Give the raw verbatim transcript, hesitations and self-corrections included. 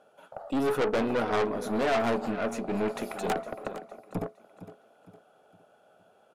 Diese Verbände haben also mehr erhalten, als sie benötigten.